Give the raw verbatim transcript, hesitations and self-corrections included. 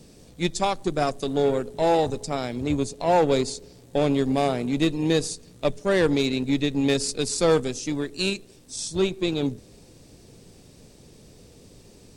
You talked about the Lord all the time, and He was always on your mind. You didn't miss a prayer meeting. You didn't miss a service. You were eat, sleeping, and